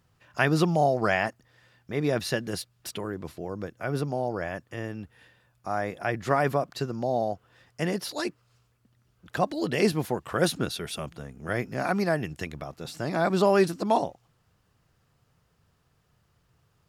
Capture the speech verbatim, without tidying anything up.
I was a mall rat. Maybe I've said this story before, but I was a mall rat, and I I drive up to the mall, and it's like a couple of days before Christmas or something, right? I mean, I didn't think about this thing. I was always at the mall.